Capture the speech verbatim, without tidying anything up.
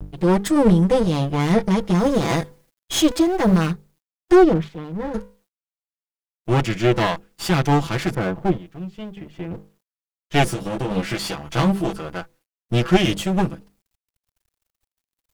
多著名的演员来表演，是真的吗？都有谁呢？我只知道下周还是在会议中心举行，这次活动是小张负责的，你可以去问问。